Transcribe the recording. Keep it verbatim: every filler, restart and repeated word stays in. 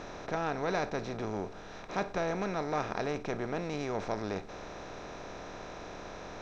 كان ولا تجده حتى يمن الله عليك بمنه وفضله.